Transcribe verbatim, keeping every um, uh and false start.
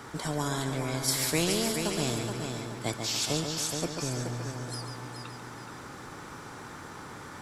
To wander as free as the wind that shakes the dunes.